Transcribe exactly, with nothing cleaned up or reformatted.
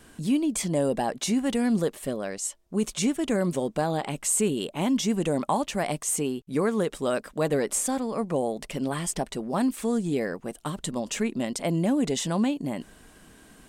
You need to know about Juvederm lip fillers. With Juvederm Volbella X C and Juvederm Ultra X C, your lip look, whether it's subtle or bold, can last up to one full year with optimal treatment and no additional maintenance.